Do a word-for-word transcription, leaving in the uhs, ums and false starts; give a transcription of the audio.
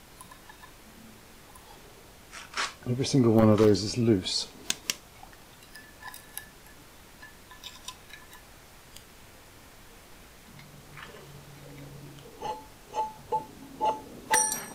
Every single one of those is loose.